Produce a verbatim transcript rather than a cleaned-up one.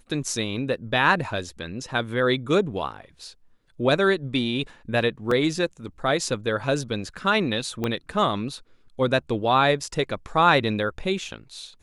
often seen that bad husbands have very good wives, whether it be that it raiseth the price of their husband's kindness when it comes, or that the wives take a pride in their patience.